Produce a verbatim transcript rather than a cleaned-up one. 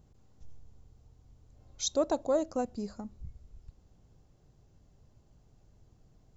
что такое клопиха